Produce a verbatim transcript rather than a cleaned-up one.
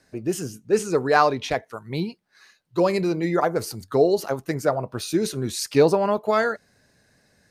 This is, this is a reality check for me. Going into the new year, I have some goals. I have things I want to pursue, some new skills I want to acquire.